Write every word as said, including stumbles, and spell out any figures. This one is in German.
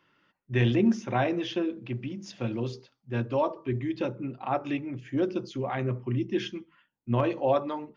Der linksrheinische Gebietsverlust der dort begüterten Adligen führte zu einer politischen Neuordnung